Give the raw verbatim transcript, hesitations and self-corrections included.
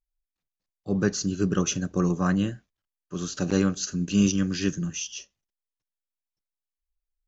"Obecnie wybrał się na polowanie, pozostawiając swym więźniom żywność."